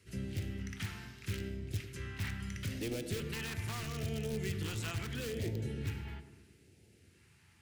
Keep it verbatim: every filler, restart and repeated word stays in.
Des voitures, téléphones aux vitres aveuglées.